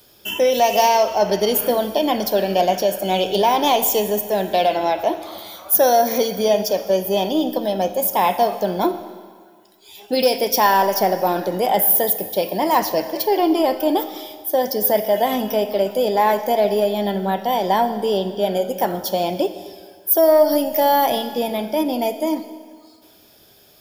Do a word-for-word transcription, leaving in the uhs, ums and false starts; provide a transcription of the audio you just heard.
So ఇలాగా బెదిరిస్తూ ఉంటే నన్ను చూడండి ఎలా చేస్తున్నాడు, ఇలానే ఐస్ చేసేస్తూ ఉంటాడు అనమాట. సో ఇది అని చెప్పేసి అని ఇంకా మేమైతే స్టార్ట్ అవుతున్నాం. వీడియో అయితే చాలా చాలా బాగుంటుంది, అస్సలు స్కిప్ చేయకుండా లాస్ట్ వరకు చూడండి, ఓకేనా. సో చూసారు కదా, ఇంకా ఇక్కడైతే ఇలా అయితే రెడీ అయ్యాను అనమాట. ఎలా ఉంది ఏంటి అనేది కమెంట్ చేయండి. సో ఇంకా ఏంటి అని అంటే నేనైతే